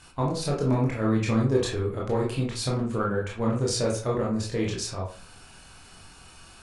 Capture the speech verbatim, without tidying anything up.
Almost at the moment I rejoined the two, a boy came to summon Werner to one of the sets out on the stage itself.